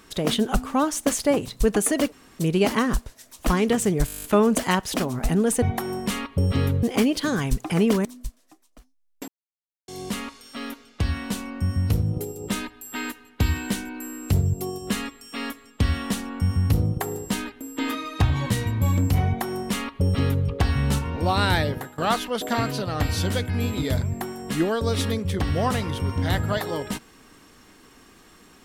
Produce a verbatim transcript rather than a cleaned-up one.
station across the state with the Civic Media app. Find us in your phone's app store and listen anytime, anywhere. Live across Wisconsin on Civic Media, you're listening to Mornings with Pat Kreitlow.